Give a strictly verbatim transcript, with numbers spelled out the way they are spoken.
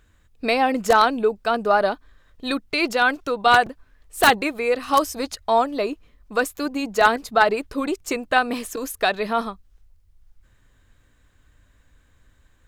ਮੈਂ ਅਣਜਾਣ ਲੋਕਾਂ ਦੁਆਰਾ ਲੁੱਟੇ ਜਾਣ ਤੋਂ ਬਾਅਦ ਸਾਡੇ ਵੇਅਰਹਾਊਸ ਵਿੱਚ ਆਉਣ ਵਾਲੀ ਵਸਤੂ ਦੀ ਜਾਂਚ ਬਾਰੇ ਥੋੜ੍ਹੀ ਚਿੰਤਾ ਮਹਿਸੂਸ ਕਰ ਰਿਹਾ ਹਾਂ।